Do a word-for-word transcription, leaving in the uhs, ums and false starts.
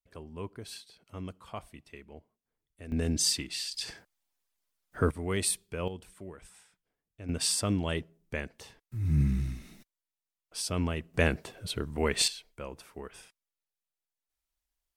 like a locust on the coffee table, and then ceased. Her voice bellowed forth, and the sunlight bent. Mm. The sunlight bent as her voice bellowed forth.